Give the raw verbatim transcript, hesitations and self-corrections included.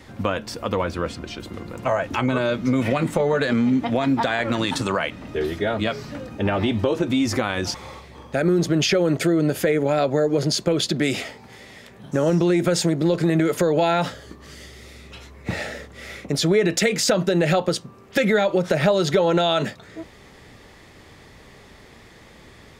But otherwise, the rest of it's just movement. All right, I'm gonna move one forward and one diagonally to the right. There you go. Yep. And now the, both of these guys. That moon's been showing through in the Feywild where it wasn't supposed to be. No one believed us, and we've been looking into it for a while. And so we had to take something to help us figure out what the hell is going on.